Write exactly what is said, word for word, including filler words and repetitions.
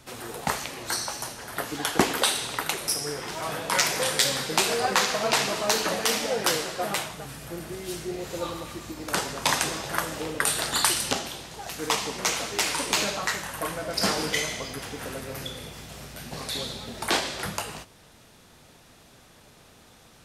Hindi mo talaga makisigilan na ang bola. Pero ito po, pag nakakawin na yan, pag gusto talaga makakuha ng